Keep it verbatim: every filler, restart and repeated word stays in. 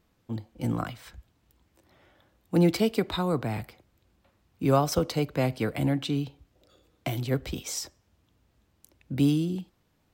in life. When you take your power back, you also take back your energy and your peace. Be